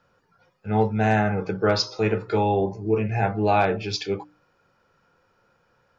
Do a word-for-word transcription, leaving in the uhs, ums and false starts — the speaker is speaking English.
An old man with a breastplate of gold wouldn't have lied just to acquire